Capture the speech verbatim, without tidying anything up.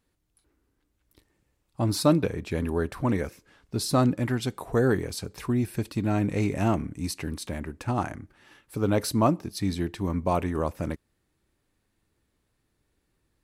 On Sunday, January twentieth, the Sun enters Aquarius at three fifty-nine a m Eastern Standard Time. For the next month, it's easier to embody your authentic